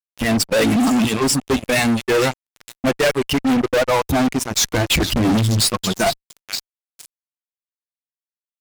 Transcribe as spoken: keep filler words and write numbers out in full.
Ken's begging on me, listen to big band together. My dad would kick me with that all the time because I scratch his fingers and stuff like that.